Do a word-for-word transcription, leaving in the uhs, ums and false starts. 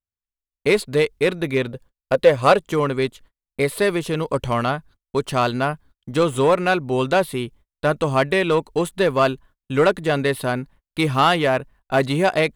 ਇਸ ਦੇ ਇਰਦ ਗਿਰਦ ਅਤੇ ਹਰ ਚੋਣ ਵਿੱਚ ਇਸੇ ਵਿਸ਼ੇ ਨੂੰ ਉਠਾਉਣਾ, ਉਛਾਲਨਾ, ਜੋ ਜ਼ੋਰ ਨਾਲ ਬੋਲਦਾ ਸੀ ਤਾਂ ਤੁਹਾਡੇ ਲੋਕ ਉਸ ਦੇ ਵੱਲ ਲੁੜ੍ਹਕ ਜਾਂਦੇ ਸਨ ਕਿ ਹਾਂ ਯਾਰ ਅਜਿਹਾ ਇੱਕ